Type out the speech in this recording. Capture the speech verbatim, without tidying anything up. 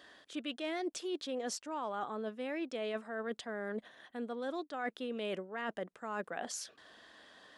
She began teaching Estralla on the very day of her return, and the little darky made rapid progress.